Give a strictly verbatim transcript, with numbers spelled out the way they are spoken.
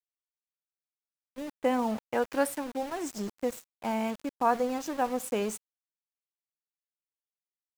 Então, eu trouxe algumas dicas é, que podem ajudar vocês